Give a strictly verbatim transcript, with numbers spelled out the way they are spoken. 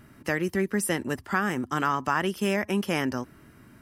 thirty-three percent with Prime on all body care and candle.